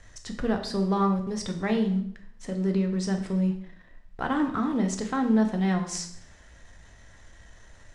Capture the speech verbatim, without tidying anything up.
"To put up so long with Mister Vrain," said Lydia resentfully. "But I'm honest, if I'm nothing else."